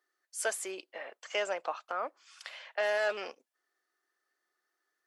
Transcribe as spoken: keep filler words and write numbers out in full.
Ça, c'est euh, très important. Euh,